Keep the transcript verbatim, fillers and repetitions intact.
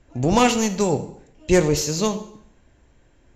бумажный дом первый сезон